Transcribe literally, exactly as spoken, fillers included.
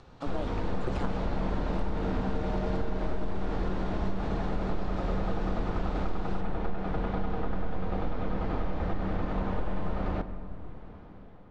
Away quicker.